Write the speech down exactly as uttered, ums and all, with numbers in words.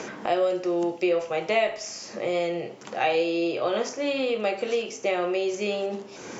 I want to pay off my debts, and I honestly, my colleagues, they're amazing.